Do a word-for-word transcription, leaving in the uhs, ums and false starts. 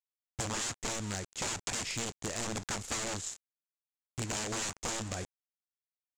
But when I came, like Joe Pesci at the end of Goodfellas, he got walked on by